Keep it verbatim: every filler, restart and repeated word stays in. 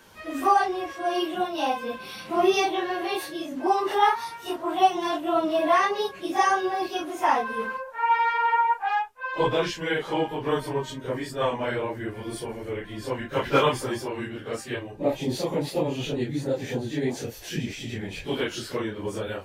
Zwolnij swoich żołnierzy. Mówię, żeby wyszli z bunkra, się pożegnać z żołnierzami i sam się wysadził. Oddaliśmy hołd obrońcom odcinka Wizna, majorowi Władysławowi Regisowi, kapitanowi Stanisławowi Wierkackiemu. Marcin Sokoń, Stowarzyszenie Wizna tysiąc dziewięćset trzydzieści dziewięć. Tutaj przy schronie dowodzenia.